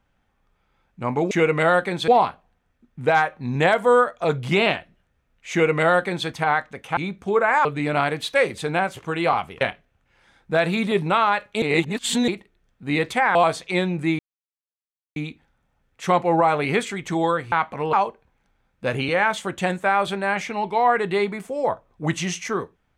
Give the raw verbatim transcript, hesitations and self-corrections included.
Number one, should Americans want that never again should Americans attack the capital he put out of the United States, and that's pretty obvious. That he did not initiate the attack was in the Trump O'Reilly history tour, capital out that he asked for ten thousand National Guard a day before, which is true.